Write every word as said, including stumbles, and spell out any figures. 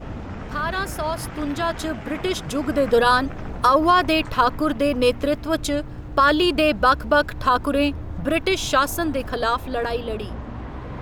ठारां सौ सतुंजा च ब्रिटिश जुग दे दुरान, आउवा दे ठाकुर दे नेतृत्व च पाली दे बक्ख बक्ख ठाकुरें ब्रिटिश शासन दे खलाफ लड़ाई लड़ी।